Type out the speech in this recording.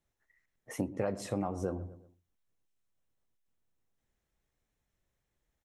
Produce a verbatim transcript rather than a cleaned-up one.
assim, tradicionalzão.